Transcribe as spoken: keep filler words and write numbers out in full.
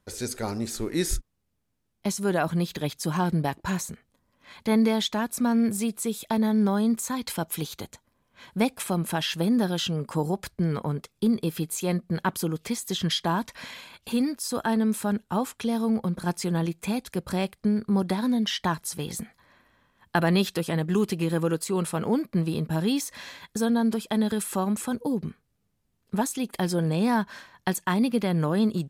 dass das gar nicht so ist. Es würde auch nicht recht zu Hardenberg passen. Denn der Staatsmann sieht sich einer neuen Zeit verpflichtet. Weg vom verschwenderischen, korrupten und ineffizienten absolutistischen Staat hin zu einem von Aufklärung und Rationalität geprägten, modernen Staatswesen. Aber nicht durch eine blutige Revolution von unten wie in Paris, sondern durch eine Reform von oben. Was liegt also näher, als einige der neuen Ideen